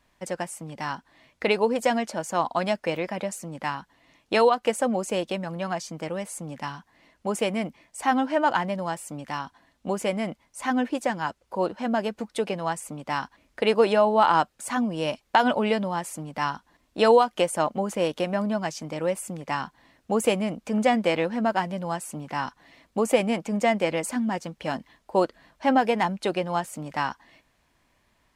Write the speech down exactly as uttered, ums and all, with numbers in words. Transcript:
가져갔습니다. 그리고 휘장을 쳐서 언약궤를 가렸습니다. 여호와께서 모세에게 명령하신 대로 했습니다. 모세는 상을 회막 안에 놓았습니다. 모세는 상을 휘장 앞, 곧 회막의 북쪽에 놓았습니다. 그리고 여호와 앞 상 위에 빵을 올려놓았습니다. 여호와께서 모세에게 명령하신 대로 했습니다. 모세는 등잔대를 회막 안에 놓았습니다. 모세는 등잔대를 상 맞은편, 곧 회막의 남쪽에 놓았습니다.